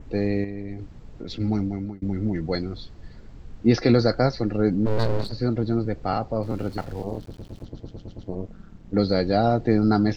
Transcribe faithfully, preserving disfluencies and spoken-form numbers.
de pues, muy, muy, muy, muy, muy buenos. Y es que los de acá son, re- no sé si son rellenos de papa o son rellenos de arroz, o- o- o- o- o- o- o- o- los de allá tienen una mezcla